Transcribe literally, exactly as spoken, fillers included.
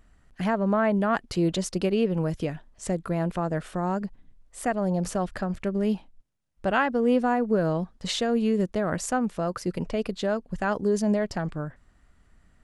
"I have a mind not to, just to get even with you," said Grandfather Frog, settling himself comfortably. "But I believe I will, to show you that there are some folks who can take a joke without losing their temper."